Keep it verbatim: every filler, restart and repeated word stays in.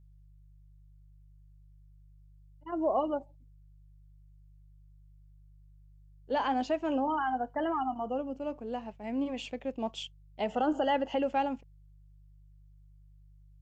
لعبوا اه بس. لا انا شايفه ان هو انا بتكلم على موضوع البطوله كلها، فاهمني؟ مش فكره ماتش. يعني فرنسا لعبت حلو فعلا.